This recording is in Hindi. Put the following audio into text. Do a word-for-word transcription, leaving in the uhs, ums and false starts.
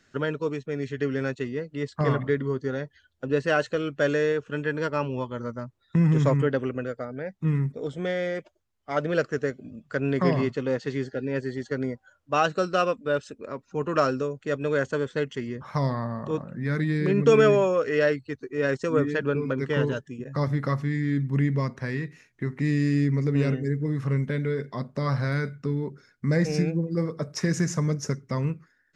गवर्नमेंट को भी इसमें इनिशिएटिव लेना चाहिए कि स्किल हाँ। अपडेट भी होती रहे। अब जैसे आजकल पहले फ्रंट एंड का काम हुआ करता था, हम्म जो हम्म हम्म सॉफ्टवेयर डेवलपमेंट का काम है, हम्म, तो उसमें आदमी लगते थे करने के लिए, हाँ। चलो ऐसी चीज करनी है ऐसी चीज करनी है। अब आजकल तो आप वेब आप फोटो डाल दो कि अपने को ऐसा वेबसाइट चाहिए, तो हाँ यार, ये मिनटों मतलब में ये वो एआई की एआई से ये वेबसाइट बन तो बन के आ देखो, जाती है। काफी काफी बुरी बात है ये, क्योंकि मतलब यार हम्म। मेरे को भी फ्रंट एंड आता है, तो मैं इस चीज हम्म। को मतलब अच्छे से समझ सकता हूँ।